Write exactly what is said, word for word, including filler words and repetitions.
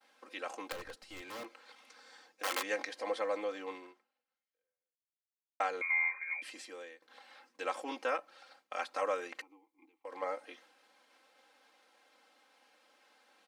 y la Junta de Castilla y León, en la medida en que estamos hablando de un al edificio de, de la Junta, hasta ahora dedicado de forma